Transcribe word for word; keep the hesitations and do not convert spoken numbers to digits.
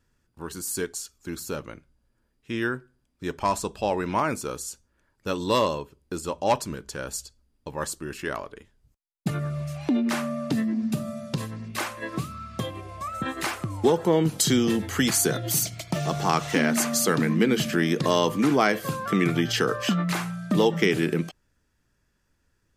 verses six through seven. Here, the Apostle Paul reminds us that love is the ultimate test of our spirituality. Welcome to Precepts, a podcast sermon ministry of New Life Community Church, located in